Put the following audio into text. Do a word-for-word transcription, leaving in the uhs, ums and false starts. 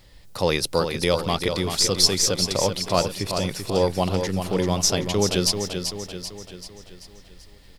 Colliers brokered the off-market deal for Subsea seven to occupy the fifteenth floor of one forty-one St George's.